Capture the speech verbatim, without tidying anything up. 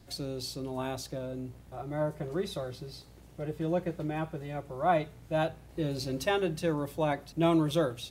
Texas and Alaska and uh, American resources. But if you look at the map in the upper right, that is intended to reflect known reserves.